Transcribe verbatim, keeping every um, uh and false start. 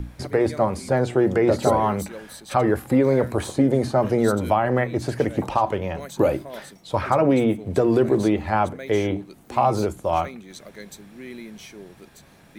It's based on sensory, based right. on how you're feeling or perceiving something, your environment. It's just going to keep popping in. Right. So how do we deliberately have a positive thought